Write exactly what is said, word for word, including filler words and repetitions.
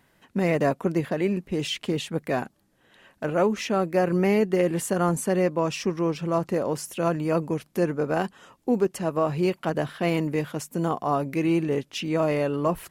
میادا کردی خلیل پیش کش بکه. روشا گرمه ده لسرانسر با شور روجهلات استرالیا گرتر ببه او به تواهی قدخین به خستنا آگری لچیای لفت